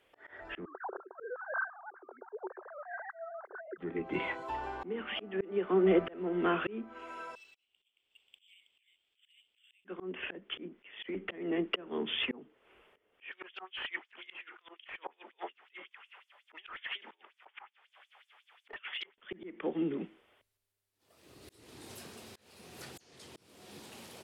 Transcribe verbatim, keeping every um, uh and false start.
De l'aider. Merci de venir en aide à mon mari. Grande fatigue suite à une intervention. Je vous en supplie, je compte sur vous. Merci de prier pour nous.